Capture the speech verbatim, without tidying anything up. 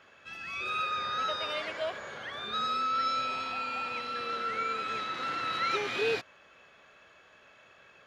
Ikaw tingnan ni ko.